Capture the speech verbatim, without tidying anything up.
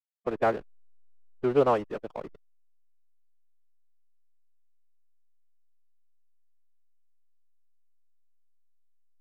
或者家人，就热闹一些会好一点。